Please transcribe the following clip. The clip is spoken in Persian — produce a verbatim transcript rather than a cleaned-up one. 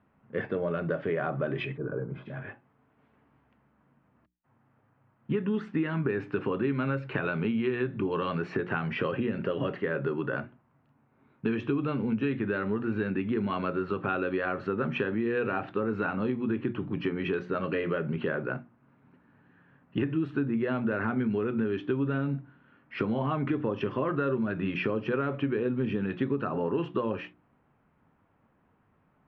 احتمالاً دفعه اولشه که داره میشنوه. یه دوستی هم به استفاده من از کلمه دوران ستمشاهی انتقاد کرده بودن. نوشته بودن اونجایی که در مورد زندگی محمد رضا پهلوی حرف زدم شبیه رفتار زنایی بوده که تو کوچه میشستن و غیبت میکردن. یه دوست دیگه هم در همین مورد نوشته بودن شما هم که پاچه خار در اومدی، شاه چه ربطی به علم ژنتیک و توارث داشت؟